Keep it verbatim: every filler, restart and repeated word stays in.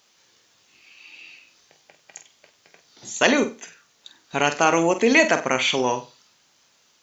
Салют! Ротару вот и лето прошло.